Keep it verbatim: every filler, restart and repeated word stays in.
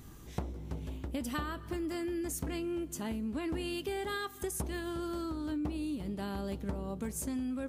It happened in the springtime when we get off the school, and me and Alec Robertson were